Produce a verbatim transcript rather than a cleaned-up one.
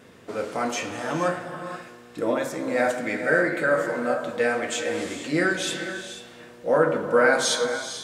With a punch and hammer, the only thing you have to be very careful not to damage any of the gears or the brass